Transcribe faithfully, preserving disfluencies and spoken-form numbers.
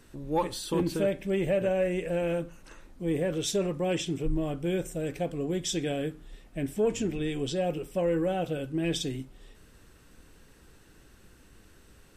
What sort In of... fact, we had a uh, we had a celebration for my birthday a couple of weeks ago, and fortunately it was out at Wharirata at Massey.